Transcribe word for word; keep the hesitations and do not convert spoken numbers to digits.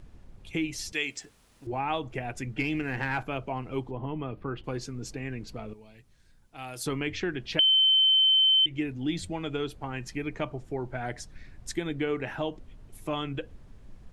K-State Wildcats, a game and a half up on Oklahoma, first place in the standings, by the way. Uh, so make sure to check. You get at least one of those pints, get a couple four packs. It's going to go to help fund